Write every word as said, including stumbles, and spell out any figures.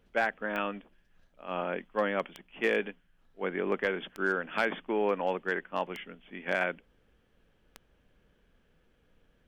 background, uh, growing up as a kid, whether you look at his career in high school and all the great accomplishments he had